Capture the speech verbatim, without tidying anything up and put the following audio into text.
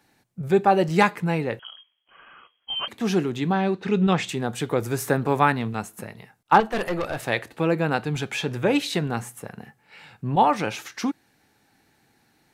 wypadać jak najlepiej. Niektórzy ludzie mają trudności na przykład z występowaniem na scenie. Alter ego efekt polega na tym, że przed wejściem na scenę możesz wczuć